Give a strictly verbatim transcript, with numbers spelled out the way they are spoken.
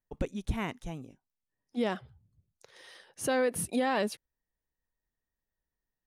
but you can't, can you? Yeah. So it's, yeah, it's